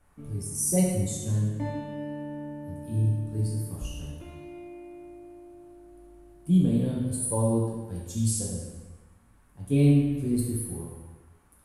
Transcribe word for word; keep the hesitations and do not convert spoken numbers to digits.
plays the second string, and A plays the first string. D minor is followed by G seven, again played as before.